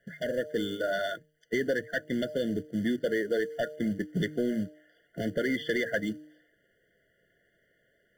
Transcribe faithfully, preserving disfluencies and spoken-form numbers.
يحرك يقدر يتحكم مثلا بالكمبيوتر، يقدر يتحكم بالتليفون عن طريق الشريحه دي.